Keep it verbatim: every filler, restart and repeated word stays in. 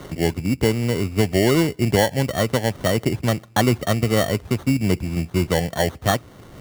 Ruhrgebiet, denn sowohl in Dortmund als auch auf Schalke ist man alles andere als zufrieden mit diesem Saisonauftakt.